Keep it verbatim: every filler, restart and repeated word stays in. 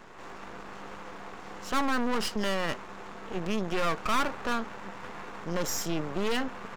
Самая мощная видеокарта на себе